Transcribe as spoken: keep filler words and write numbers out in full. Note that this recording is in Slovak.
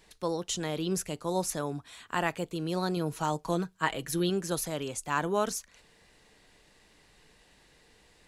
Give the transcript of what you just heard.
Spoločné rímske Koloseum a rakety Millennium Falcon a X-Wing zo série Star Wars